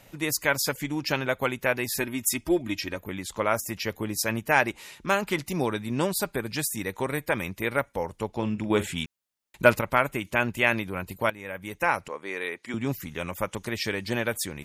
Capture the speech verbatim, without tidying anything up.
Di scarsa fiducia nella qualità dei servizi pubblici, da quelli scolastici a quelli sanitari, ma anche il timore di non saper gestire correttamente il rapporto con due figli. D'altra parte, i tanti anni durante i quali era vietato avere più di un figlio hanno fatto crescere generazioni